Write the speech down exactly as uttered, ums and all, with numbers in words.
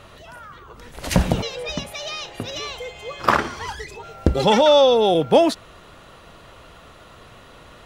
Oh, bon.